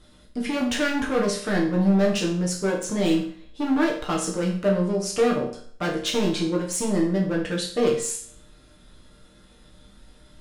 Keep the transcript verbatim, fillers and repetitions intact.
If he had turned toward his friend when he mentioned Miss Gwilt's name, he might possibly have been a little startled by the change he would have seen in Midwinter's face.